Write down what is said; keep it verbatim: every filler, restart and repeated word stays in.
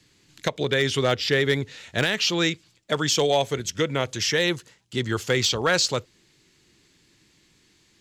a couple of days without shaving. And actually, every so often, it's good not to shave. Give your face a rest. Let